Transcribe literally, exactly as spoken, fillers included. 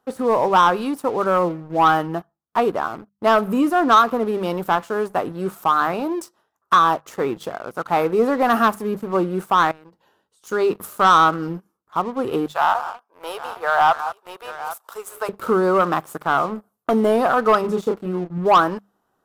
which will allow you to order one item. Now, these are not going to be manufacturers that you find at trade shows, okay? These are going to have to be people you find straight from probably Asia, maybe Europe, maybe places like Peru or Mexico, and they are going to ship you one